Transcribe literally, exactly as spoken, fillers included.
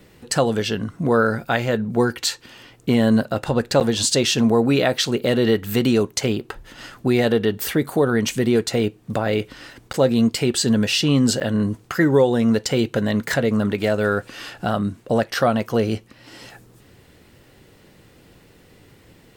television, where I had worked in a public television station where we actually edited videotape. We edited three-quarter inch videotape by plugging tapes into machines and pre-rolling the tape and then cutting them together um, electronically.